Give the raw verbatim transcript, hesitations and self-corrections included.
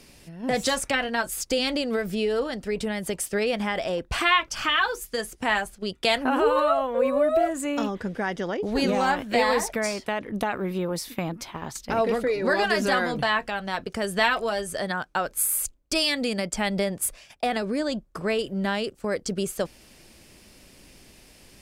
yes. that just got an outstanding review in three two nine six three and had a packed house this past weekend. Oh, Woo! we were busy. Oh, congratulations. We yeah, love that. It was great. That that review was fantastic. Oh, Good we're, for you. We're well going to double back on that because that was an outstanding attendance and a really great night for it to be so